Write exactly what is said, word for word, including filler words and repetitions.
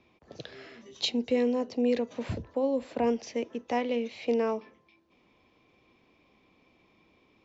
чемпионат мира по футболу франция италия финал